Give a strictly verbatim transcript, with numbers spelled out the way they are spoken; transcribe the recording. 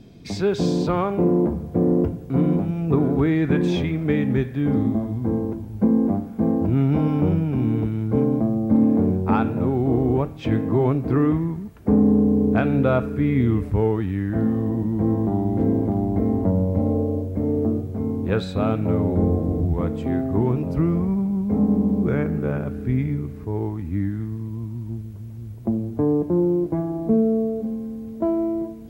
Son, mm, the way that she made me do, mm, I know what you're going through, and I feel for you. Yes, I know what you're going through, and I feel for you.